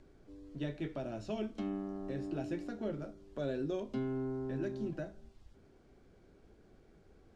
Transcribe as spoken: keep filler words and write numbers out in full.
ya que para sol es la sexta cuerda, para el do es la quinta